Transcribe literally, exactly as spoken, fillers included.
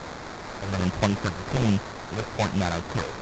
And then in twenty seventeen, it was Point nine oh two.